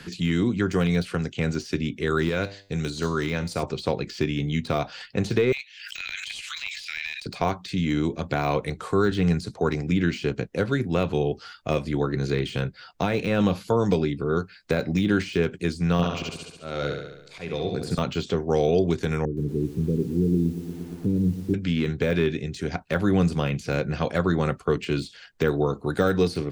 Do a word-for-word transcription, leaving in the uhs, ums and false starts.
with you. You're joining us from the Kansas City area in Missouri. I'm south of Salt Lake City in Utah. And today, I'm just really excited to talk to you about encouraging and supporting leadership at every level of the organization. I am a firm believer that leadership is not just a title, it's not just a role within an organization, but it really can should be embedded into everyone's mindset and how everyone approaches their work, regardless of